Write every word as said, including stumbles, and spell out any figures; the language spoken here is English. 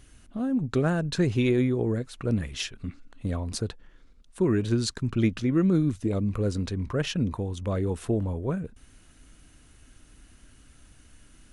"I'm glad to hear your explanation," he answered, "for it has completely removed the unpleasant impression caused by your former words."